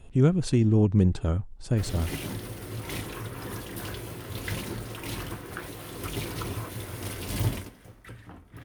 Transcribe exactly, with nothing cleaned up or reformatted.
You ever see Lord Minto? Say so.